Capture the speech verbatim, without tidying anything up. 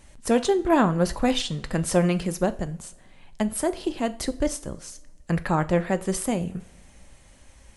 Sergeant Brown was questioned concerning his weapons and said he had two pistols, and Carter had the same.